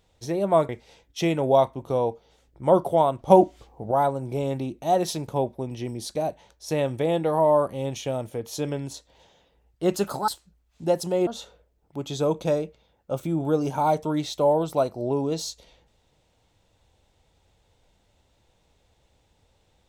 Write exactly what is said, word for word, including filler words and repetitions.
Isaiah Montgomery, Chane Nwakpuko, Marquand Pope, Rylan Gandy, Addison Copeland, Jimmy Scott, Sam Vanderhaar, and Sean Fitzsimmons. It's a class that's made, which is okay. A few really high three stars like Lewis.